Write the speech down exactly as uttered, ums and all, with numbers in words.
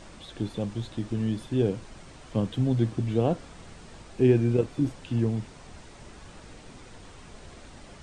parce que c'est un peu ce qui est connu ici. euh, Enfin, tout le monde écoute du rap. Et il y a des artistes qui ont